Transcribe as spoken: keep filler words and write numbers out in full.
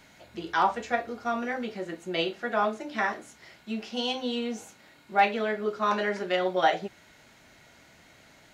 the Alpha-Trek glucometer because it's made for dogs and cats. You can use regular glucometers available at